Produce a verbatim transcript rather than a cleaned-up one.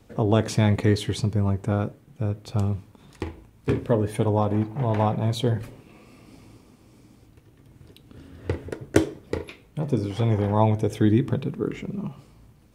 a Lexan case or something like that, that uh, it'd probably fit a lot, a lot nicer. Not that there's anything wrong with the three D printed version though.